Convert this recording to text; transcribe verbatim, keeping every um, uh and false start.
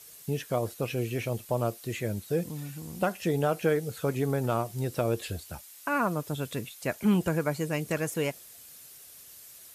Niżka o sto sześćdziesiąt ponad tysięcy. Mhm. Tak czy inaczej schodzimy na niecałe trzysta. A, no to rzeczywiście, to chyba się zainteresuje.